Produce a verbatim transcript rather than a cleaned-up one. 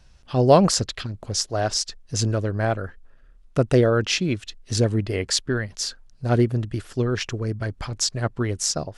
How long such conquests last is another matter. That they are achieved is everyday experience, not even to be flourished away by Potsdampery itself.